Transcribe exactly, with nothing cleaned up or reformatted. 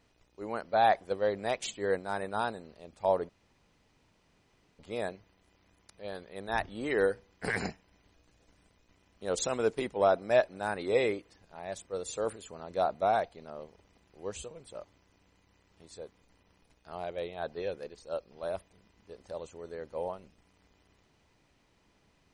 we went back the very next year in ninety-nine and, and taught again. And in that year, you know, some of the people I'd met in ninety-eight, I asked Brother Surface when I got back, you know, where's so-and-so? He said, I don't have any idea. They just up and left and didn't tell us where they were going.